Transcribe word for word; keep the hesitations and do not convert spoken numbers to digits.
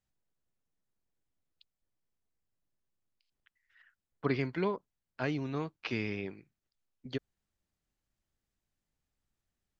Por ejemplo, hay uno que yo